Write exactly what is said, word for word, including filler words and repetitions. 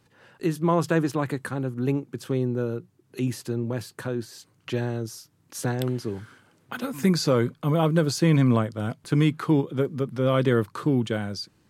Is Miles Davis like a kind of link between the East and West Coast jazz sounds, or...? I don't think so. I mean, I've never seen him like that. To me, cool. The, the, the idea of cool jazz